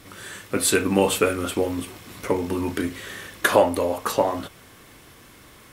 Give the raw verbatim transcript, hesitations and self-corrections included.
I'd say the most famous ones probably would be Condor Clan.